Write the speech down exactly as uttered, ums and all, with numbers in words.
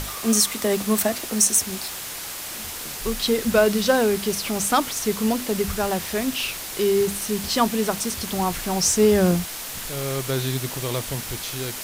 On discute avec Mofat au Sismic. Ok, bah déjà, euh, question simple, c'est comment que tu as découvert la funk et c'est qui un peu les artistes qui t'ont influencé euh... Euh, bah, j'ai découvert la funk petit avec